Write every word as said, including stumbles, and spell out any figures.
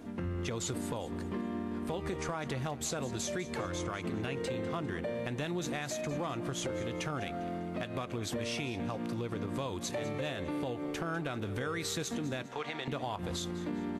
Joseph Folk. Folk had tried to help settle the streetcar strike in nineteen hundred and then was asked to run for circuit attorney. Ed Butler's machine helped deliver the votes, and then Folk turned on the very system that put him into office.